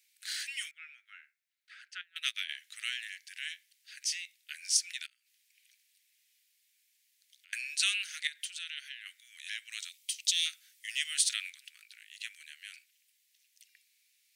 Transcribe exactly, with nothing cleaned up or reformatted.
큰 욕을 먹을, 다 잘려나갈 그럴 일들을 하지 않습니다. 안전하게 투자를 하려고 일부러 저 투자 유니버스라는 것도 만들어요. 이게 뭐냐면